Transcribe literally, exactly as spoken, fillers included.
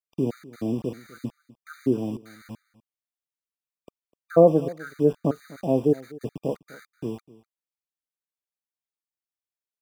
However, this one, uh, this is difficult to